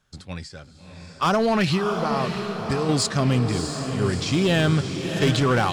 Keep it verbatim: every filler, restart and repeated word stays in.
twenty-seven. I don't want to hear about bills coming due. You're a G M, figure it out.